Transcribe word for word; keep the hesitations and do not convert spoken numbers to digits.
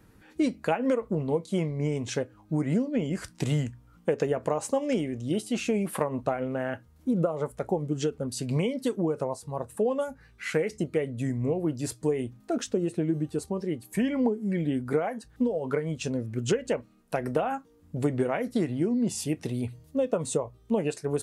И камер у Nokia меньше, у Realme их три. Это я про основные, ведь есть еще и фронтальная. И даже в таком бюджетном сегменте у этого смартфона шесть и пять дюймовый дисплей. Так что если любите смотреть фильмы или играть, но ограничены в бюджете, тогда выбирайте Realme си три. На этом все. Но если вы